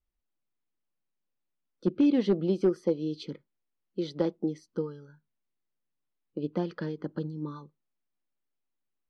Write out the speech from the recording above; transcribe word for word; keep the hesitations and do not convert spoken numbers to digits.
Теперь уже близился вечер, и ждать не стоило. Виталька это понимал.